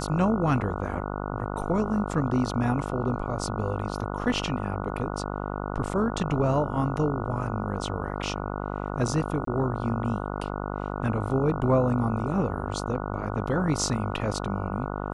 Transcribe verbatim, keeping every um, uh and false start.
It's no wonder that, recoiling from these manifold impossibilities, the Christian advocates prefer to dwell on the one resurrection, as if it were unique, and avoid dwelling on the others that, by the very same testimony,